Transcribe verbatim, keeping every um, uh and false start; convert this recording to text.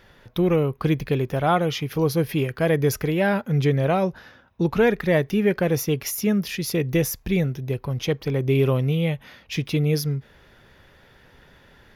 literatură, critică literară și filosofie, care descria, în general, lucrări creative care se extind și se desprind de conceptele de ironie și cinism.